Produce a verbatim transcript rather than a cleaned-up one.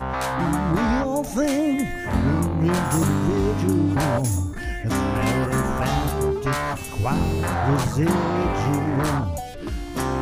We all think we're individual, as a matter of fact, it's quite residual.